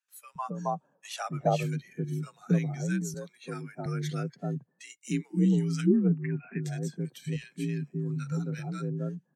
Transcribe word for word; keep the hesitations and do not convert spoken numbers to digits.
Firma. Ich habe mich für die Firma eingesetzt und ich habe in Deutschland die E M U User Group geleitet mit vielen, vielen hundert Anwendern.